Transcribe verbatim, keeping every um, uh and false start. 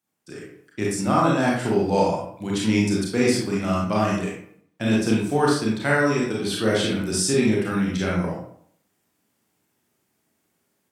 It's not an actual law, which means it's basically non-binding, and it's enforced entirely at the discretion of the sitting Attorney General.